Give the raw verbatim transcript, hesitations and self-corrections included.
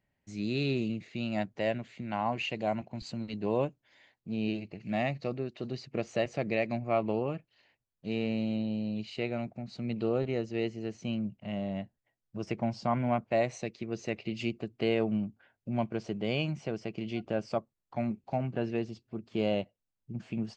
enfim, até no final chegar no consumidor e, né, todo, todo esse processo agrega um valor e chega no consumidor e às vezes assim é, você consome uma peça que você acredita ter um, uma procedência, você acredita só com, compra às vezes porque é, enfim,